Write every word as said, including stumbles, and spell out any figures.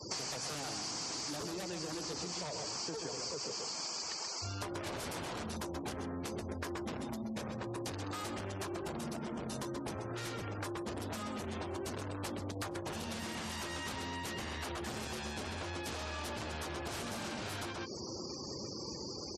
C'est pas ça. La meilleure des journées possible, c'est sûr. C'est sûr.